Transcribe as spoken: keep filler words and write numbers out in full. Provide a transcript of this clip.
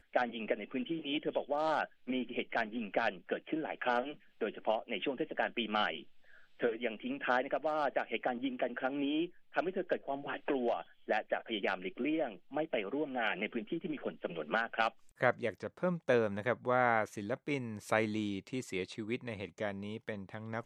การยิงกันในพื้นที่นี้เธอบอกว่ามีเหตุการณ์ยิงกันเกิดขึ้นหลายครั้งโดยเฉพาะในช่วงเทศกาลปีใหม่เธอยังทิ้งท้ายนะครับว่าจากเหตุการณ์ยิงกันครั้งนี้ทำให้เธอเกิดความหวาดกลัวและจะพยายามหลีกเลี่ยงไม่ไปร่วมงานในพื้นที่ที่มีคนจำนวนมากครับครับอยากจะเพิ่มเติมนะครับว่าศิลปินไซลีที่เสียชีวิตในเหตุการณ์นี้เป็นทั้งนัก